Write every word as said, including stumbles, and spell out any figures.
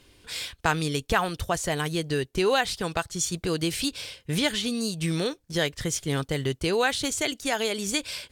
Parmi les quarante-trois salariés de T O H qui ont participé au défi, Virginie Dumont, directrice clientèle de T O H, est celle qui a réalisé